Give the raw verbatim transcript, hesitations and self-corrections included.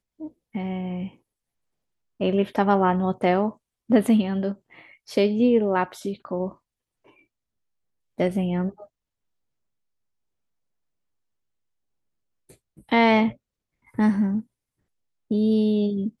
É, ele estava lá no hotel desenhando, cheio de lápis de cor, desenhando. É, aham. E